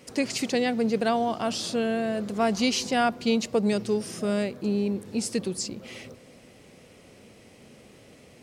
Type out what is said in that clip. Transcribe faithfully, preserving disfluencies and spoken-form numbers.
W tych ćwiczeniach będzie brało aż dwadzieścia pięć podmiotów i instytucji.